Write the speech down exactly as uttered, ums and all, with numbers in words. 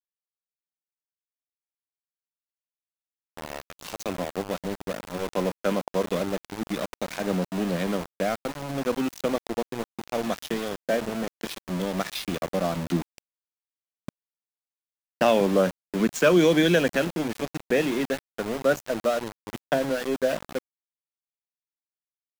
حصل مع بابا هناك بقى إن هو طلب سمك برضه، قال لك إيه دي أكتر حاجة مضمونة هنا وبتاع، فالمهم جابوا له السمك وبطه مفتوحة ومحشية وبتاع، المهم يكتشف إن هو محشي عبارة عن دود. اه والله، ومتساوي هو بيقول لي أنا أكلته ومش واخد بالي إيه ده، فالمهم بسأل بقى أنا إيه ده؟